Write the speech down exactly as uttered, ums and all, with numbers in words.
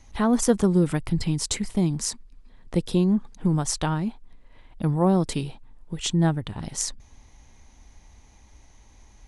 Palace of the Louvre contains two things: the king who must die, and royalty which never dies.